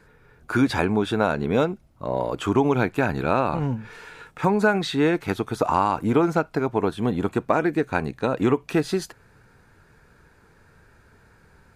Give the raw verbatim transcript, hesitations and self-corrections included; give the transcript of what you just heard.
그 잘못이나 아니면 어, 조롱을 할 게 아니라 음. 평상시에 계속해서 아 이런 사태가 벌어지면 이렇게 빠르게 가니까 이렇게 시스템